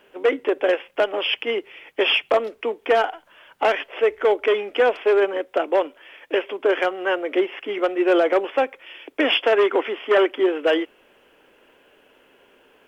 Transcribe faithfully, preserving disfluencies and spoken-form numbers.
Beite eta ez da noski espantuka hartzeko keinka zeden eta, bon, ez dute janen geizki bandidela gauzak, pestarik ofizialki ez da